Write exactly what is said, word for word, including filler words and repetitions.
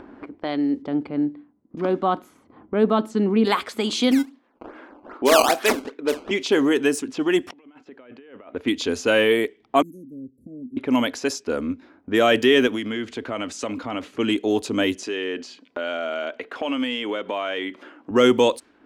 then, Duncan? Robots, robots and relaxation? Well, I think the future, there's, it's a really problematic idea about the future. So under the economic system, the idea that we move to kind of some kind of fully automated uh, economy whereby robots